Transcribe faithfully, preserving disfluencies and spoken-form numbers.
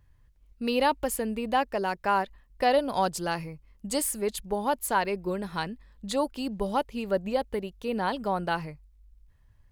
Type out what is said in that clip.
ਮੇਰਾ ਪਸੰਦੀਦਾ ਕਲਾਕਾਰ ਕਰਨ ਔਜਲਾ ਹੈ, ਜਿਸ ਵਿੱਚ ਬਹੁਤ ਸਾਰੇ ਗੁਣ ਹਨ, ਜੋ ਕਿ ਬਹੁਤ ਹੀ ਵਧੀਆ ਤਰੀਕੇ ਨਾਲ ਗਾਉਂਦਾ ਹੈ।